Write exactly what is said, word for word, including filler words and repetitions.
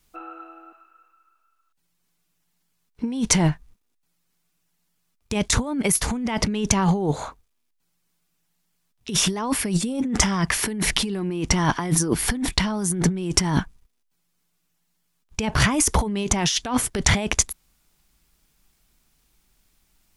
Miete. Der Turm ist hundert Meter hoch. Ich laufe jeden Tag fünf Kilometer, also fünftausend Meter. Der Preis pro Meter Stoff beträgt